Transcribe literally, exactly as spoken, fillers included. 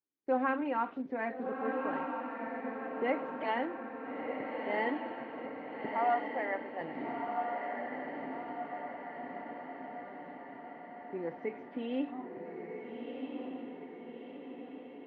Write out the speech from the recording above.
So how many options do I have for the first one? Six, then? Then? How else can I represent it? You go six P.